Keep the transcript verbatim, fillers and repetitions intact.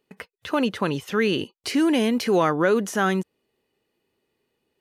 twenty twenty-three. Tune in to our road signs